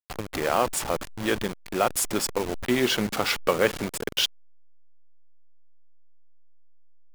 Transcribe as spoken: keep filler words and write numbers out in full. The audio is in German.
Gerz hat hier den Platz des europäischen Versprechens